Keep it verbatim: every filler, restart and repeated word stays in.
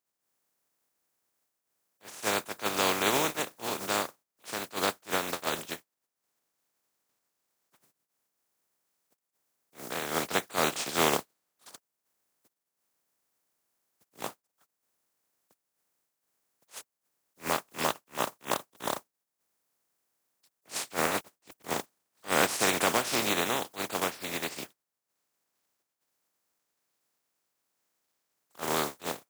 Essere attaccato da un leone o da cento gatti randaggi? Beh, con tre calci solo. Ma, ma, ma, ma, ma, ma. Aspetta un attimo. Allora, essere incapace di dire no o incapace di dire sì? Allora, no.